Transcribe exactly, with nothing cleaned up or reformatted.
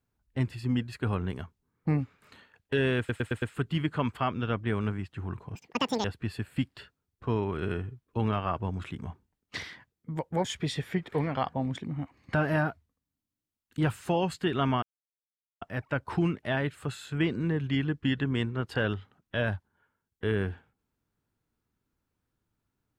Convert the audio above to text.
antisemitiske holdninger. Mm. Øh, for de vil komme frem, når der bliver undervist i holocaust. Det er specifikt på øh, unge araber og muslimer. Hvor, hvor specifikt unge araber og muslimer her? Der er, jeg forestiller mig, at der kun er et forsvindende lille bitte mindretal af øh,